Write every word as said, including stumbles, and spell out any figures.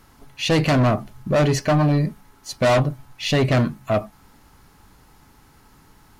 Shake 'em up, but is commonly spelled Shake 'em up.